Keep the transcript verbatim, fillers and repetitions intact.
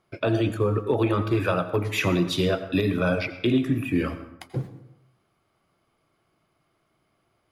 Agricole orienté vers la production laitière, l'élevage et les cultures.